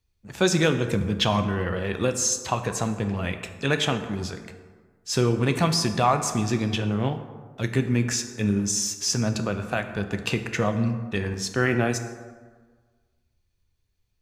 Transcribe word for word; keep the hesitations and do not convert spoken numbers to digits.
First, you gotta look at the genre, right? Let's talk at something like electronic music. So when it comes to dance music in general, a good mix is cemented by the fact that the kick drum is very nice